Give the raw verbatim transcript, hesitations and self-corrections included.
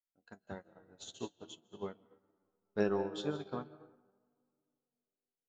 va a encantar, la verdad es súper, súper bueno. Pero sí, básicamente,